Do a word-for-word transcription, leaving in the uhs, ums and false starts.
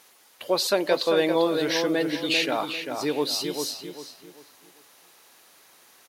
trois cent quatre-vingt-onze chemin des Guichards, zéro six